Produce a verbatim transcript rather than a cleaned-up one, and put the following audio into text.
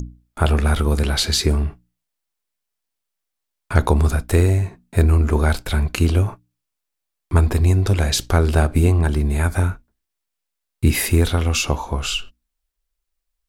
a lo largo de la sesión. Acomódate en un lugar tranquilo, manteniendo la espalda bien alineada y cierra los ojos.